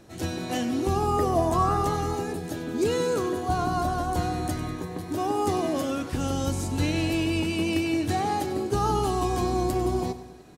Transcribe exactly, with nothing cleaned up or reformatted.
And Lord, you are more costly than gold.